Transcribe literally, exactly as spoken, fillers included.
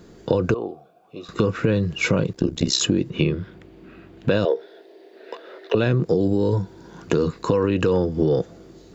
Although his girlfriend tried to dissuade him, Bell climbed over the corridor wall.